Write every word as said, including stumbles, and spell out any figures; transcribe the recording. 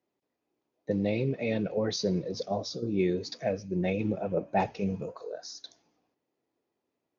The name Ann Orson is also used as the name of a backing vocalist.